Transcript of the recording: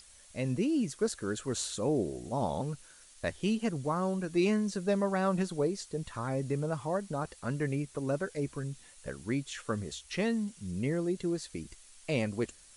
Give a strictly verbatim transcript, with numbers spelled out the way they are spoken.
and these whiskers were so long that he had wound the ends of them around his waist and tied them in a hard knot underneath the leather apron that reached from his chin nearly to his feet, and which